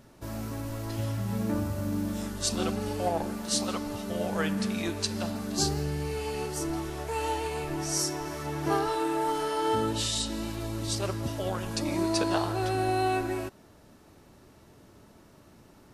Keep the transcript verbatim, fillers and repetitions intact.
Just let Him pour. Just let Him pour into you tonight. Just Just let Him pour into you tonight.